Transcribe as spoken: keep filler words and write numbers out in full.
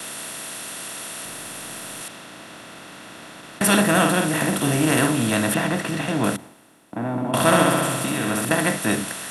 عايز اقول لك ان انا قلت لك دي حاجات قليله قوي، يعني في حاجات كتير حلوه. انا مؤخرا ما بشوفش كتير، بس في حاجات